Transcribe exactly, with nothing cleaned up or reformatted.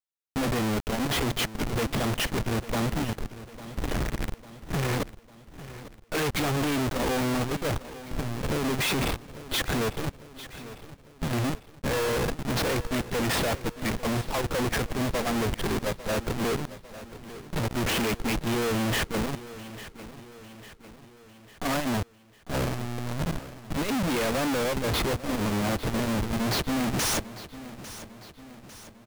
ne deniyordu ona, şey çıktı, reklam çıktı, reklam değil ee, reklam değil de olmadı da öyle bir şey çıkıyordu. Ee, mesela ekmekleri israf etmek falan, halkalı çöplüğünü falan götürüyordu hatta, hatırlıyorum. Bir sürü ekmek yiyormuş böyle. Aynen. Ee, neydi ya, ben de valla şey yapmadım ya, hatırlamıyorum.